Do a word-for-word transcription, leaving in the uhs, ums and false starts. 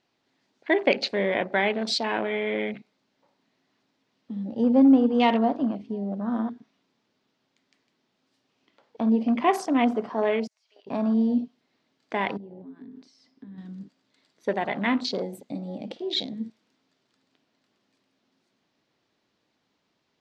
Perfect for a bridal shower. And even maybe at a wedding if you would want. And you can customize the colors to be any that you want um, so that it matches any occasion.